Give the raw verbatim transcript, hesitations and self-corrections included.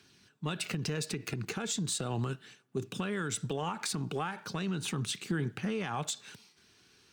Much contested concussion settlement with players block some black claimants from securing payouts